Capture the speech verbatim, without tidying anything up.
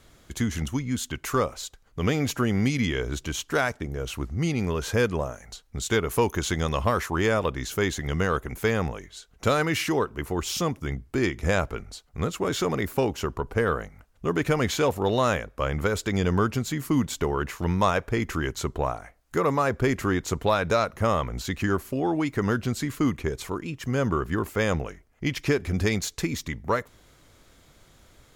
institutions we used to trust. The mainstream media is distracting us with meaningless headlines instead of focusing on the harsh realities facing American families. Time is short before something big happens, and that's why so many folks are preparing. They're becoming self-reliant by investing in emergency food storage from My Patriot Supply. Go to my patriot supply dot com and secure four-week emergency food kits for each member of your family. Each kit contains tasty breakfast